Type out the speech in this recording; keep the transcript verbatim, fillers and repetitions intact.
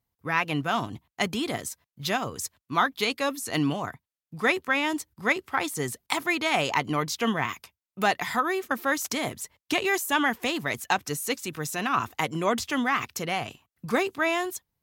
Rag and Bone, Adidas, Joe's, Marc Jacobs, and more. Great brands, great prices every day at Nordstrom Rack. But hurry for first dibs. Get your summer favorites up to sixty percent off at Nordstrom Rack today. Great brands,